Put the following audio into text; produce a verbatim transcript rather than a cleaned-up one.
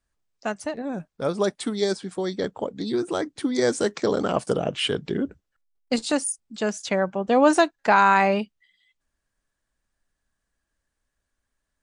That's it. Yeah, that was like two years before he got caught. He was like two years of killing after that shit, dude. It's just, just terrible. There was a guy